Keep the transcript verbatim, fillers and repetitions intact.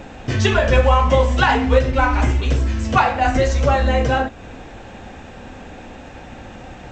She make me want bust like when clock a squeeze. Spider says she want like a